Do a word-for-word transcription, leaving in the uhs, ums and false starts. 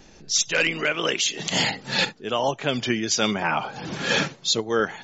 studying Revelation. It'll all come to you somehow. So we're